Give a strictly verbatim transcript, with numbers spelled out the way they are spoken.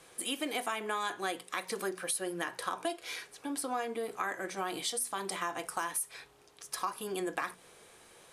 Even if I'm not like actively pursuing that topic, sometimes when I'm doing art or drawing, it's just fun to have a class talking in the back.